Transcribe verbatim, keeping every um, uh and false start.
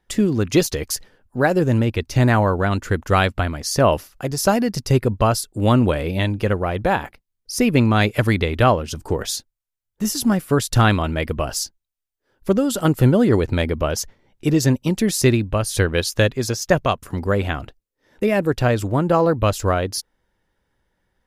To logistics. Rather than make a ten-hour round-trip drive by myself, I decided to take a bus one way and get a ride back, saving my everyday dollars, of course. This is my first time on Megabus. For those unfamiliar with Megabus, it is an intercity bus service that is a step up from Greyhound. They advertise one dollar bus rides,